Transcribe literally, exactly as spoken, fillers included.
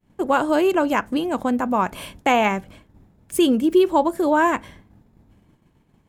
รู้สึกว่าเฮ้ยเราอยากวิ่งกับคนตาบอดแต่สิ่งที่พี่พบก็คือว่า